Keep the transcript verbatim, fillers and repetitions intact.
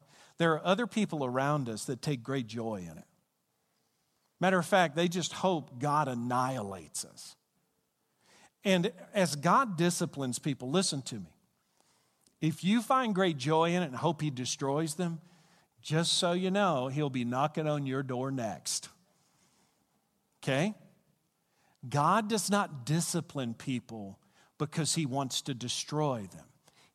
there are other people around us that take great joy in it. Matter of fact, they just hope God annihilates us. And as God disciplines people, listen to me. If you find great joy in it and hope he destroys them, just so you know, he'll be knocking on your door next. Okay? God does not discipline people because he wants to destroy them.